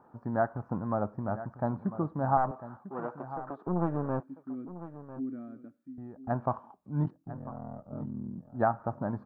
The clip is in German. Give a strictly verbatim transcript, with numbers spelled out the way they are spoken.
Sie merken es dann immer, dass sie meistens keinen Zyklus mehr haben oder dass der Zyklus unregelmäßig wird oder dass sie einfach nicht mehr, ähm, ja, das sind eigentlich